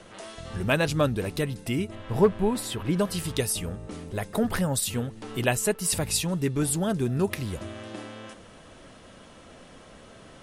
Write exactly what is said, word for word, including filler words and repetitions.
Le management de la qualité repose sur l'identification, la compréhension et la satisfaction des besoins de nos clients.